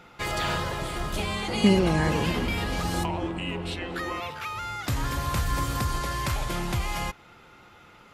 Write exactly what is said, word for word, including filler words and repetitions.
Maybe I already have.